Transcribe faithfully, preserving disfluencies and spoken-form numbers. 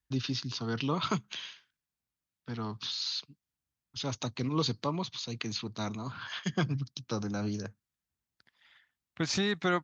difícil saberlo, pero pues, o sea, hasta que no lo sepamos, pues hay que disfrutar, ¿no? Un poquito de la vida. Pues sí, pero